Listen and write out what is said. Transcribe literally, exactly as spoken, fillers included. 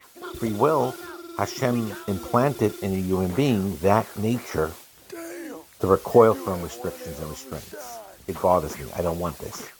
Free will, Hashem implanted in a human being that nature to recoil from restrictions and restraints. It bothers me. I don't want this.